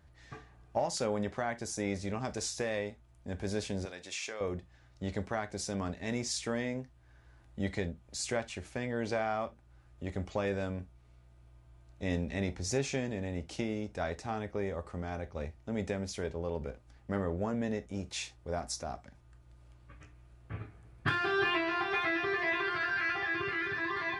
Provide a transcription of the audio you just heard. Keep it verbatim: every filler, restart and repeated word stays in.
Also, when you practice these, you don't have to stay in the positions that I just showed. You can practice them on any string. You can stretch your fingers out. You can play them in any position, in any key, diatonically or chromatically. Let me demonstrate a little bit. Remember, one minute each without stopping.